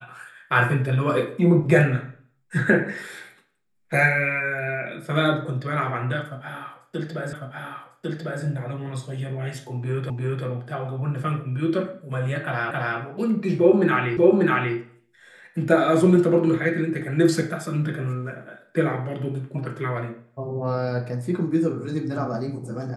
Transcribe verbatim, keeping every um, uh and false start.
عارف انت اللي هو يوم الجنه. ف... فبقى كنت بلعب عندها، فبقى فضلت بقى فبقى فضلت بقى ازن عليهم وانا صغير، وعايز كمبيوتر كمبيوتر وبتاع، وجابوا لنا فعلا كمبيوتر ومليان العاب العاب، وما كنتش بقوم من عليه بقوم من عليه. انت اظن انت برضو من الحاجات اللي انت كان نفسك تحصل، انت كان تلعب برضو، كمبيوتر تلعب عليه. هو كان في كمبيوتر اوريدي بنلعب عليه من زمان